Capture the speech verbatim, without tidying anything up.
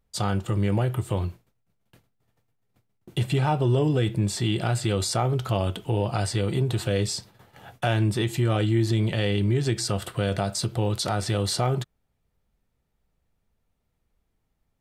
sound from your microphone. If you have a low latency ASIO sound card or ASIO interface, and if you are using a music software that supports ASIO sound,